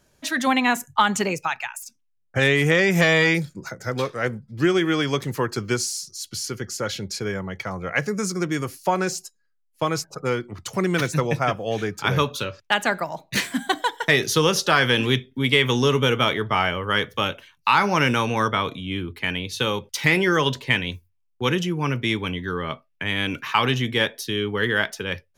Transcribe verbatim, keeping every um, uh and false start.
for joining us on today's podcast. Hey, hey, hey. I look, I'm really, really looking forward to this specific session today on my calendar. I think this is going to be the funnest, funnest uh, twenty minutes that we'll have all day today. I hope so. That's our goal. Hey, so let's dive in. We we gave a little bit about your bio, right? But I want to know more about you, Kenny. So ten-year-old Kenny, what did you want to be when you grew up? And how did you get to where you're at today?